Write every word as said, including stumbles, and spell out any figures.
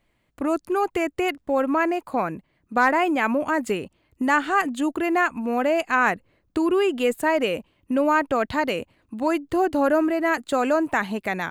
ᱯᱨᱚᱛᱱᱚᱛᱮᱛᱮᱫ ᱯᱚᱨᱢᱟᱱ ᱠᱷᱚᱱ ᱵᱟᱰᱟᱭ ᱧᱟᱢᱚᱜᱼᱟ ᱡᱮ ᱱᱟᱦᱟᱜ ᱡᱩᱜᱽ ᱨᱮᱱᱟᱜ ᱢᱚᱬᱮ ᱟᱨ ᱛᱩᱨᱩᱭ ᱜᱮᱥᱟᱭ ᱨᱮ ᱱᱚᱣᱟ ᱴᱚᱴᱷᱟ ᱨᱮ ᱵᱳᱣᱫᱽᱫᱷᱚ ᱫᱷᱚᱨᱚᱢ ᱨᱮᱱᱟᱜ ᱪᱚᱞᱚᱱ ᱛᱟᱸᱦᱮ ᱠᱟᱱᱟ ᱾